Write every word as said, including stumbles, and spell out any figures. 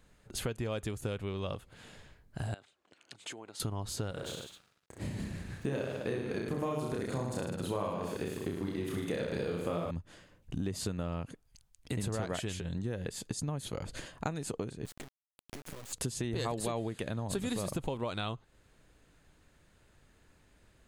Spread the ideal third wheel love. Uh, join us on our search. Yeah, it, it provides a bit of content as well. If, if, if we if we get a bit of um, listener interaction. interaction, yeah, it's it's nice for us, and it's it's good for us to see yeah, how so, well we're getting on. So if you listen well. to the pod right now,